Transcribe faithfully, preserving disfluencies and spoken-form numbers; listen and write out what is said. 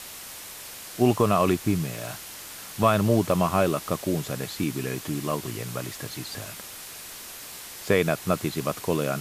Ulkona oli pimeää. Vain muutama hailakka kuunsäde siivilöityi lautojen välistä sisään. Seinät natisivat kolean